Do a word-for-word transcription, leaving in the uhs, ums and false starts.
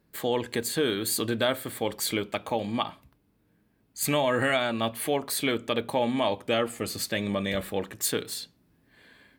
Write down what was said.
Folkets hus och det är därför folk slutar komma. Snarare än att folk slutade komma och därför så stänger man ner Folkets hus.